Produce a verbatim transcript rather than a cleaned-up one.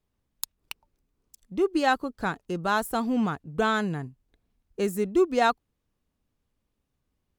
Dubiako ka ebiasa ho ma Daanan. Edzi Dubiako